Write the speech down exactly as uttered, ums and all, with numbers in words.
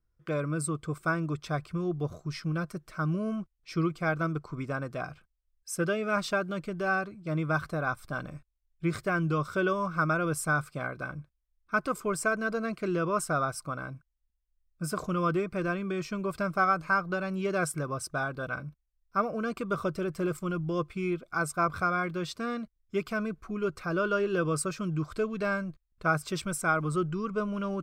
قرمز و تفنگ و چکمه و با خشونت تموم شروع کردن به کوبیدن در. صدای وحشتناک در یعنی وقت رفتنه. ریختن داخل و همه رو به صف کردن. حتی فرصت ندادن که لباس عوض کنن. مثل خانواده پدرین بهشون گفتن فقط حق دارن یه دست لباس بردارن. اما اونا که به خاطر تلفن باپیر از قبل خبر داشتن، یه کمی پول و طلا لای لباساشون دوخته بودن تا از چشم سربازا دور بمونه و